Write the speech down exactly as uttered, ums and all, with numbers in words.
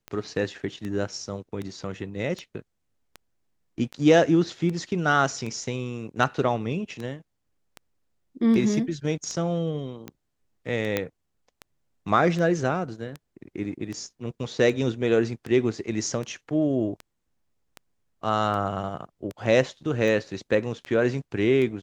processo de fertilização com edição genética, e que a, e os filhos que nascem sem naturalmente, né, uhum. eles simplesmente são é, marginalizados, né? Eles, eles não conseguem os melhores empregos, eles são tipo a, o resto do resto, eles pegam os piores empregos,